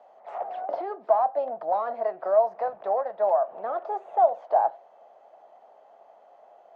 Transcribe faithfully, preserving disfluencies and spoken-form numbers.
Two bopping, blonde-headed girls go door to door, not to sell stuff,